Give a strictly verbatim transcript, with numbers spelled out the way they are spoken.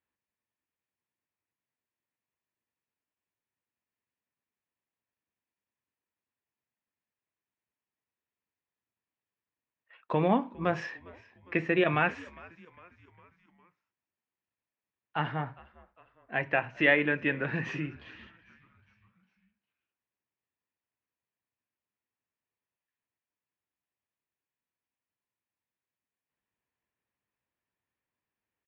¿Cómo? Más, ¿qué sería más? Ajá, ahí está, sí, ahí lo entiendo, sí.